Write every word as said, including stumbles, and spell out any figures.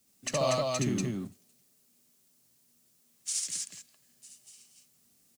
Talk to.